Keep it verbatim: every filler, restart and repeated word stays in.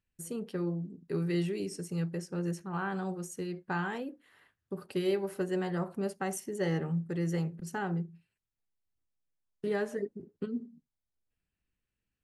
Sim, que eu, eu vejo isso, assim, a pessoa às vezes fala, ah, não, vou ser pai porque eu vou fazer melhor que meus pais fizeram, por exemplo, sabe? E às vezes, hum,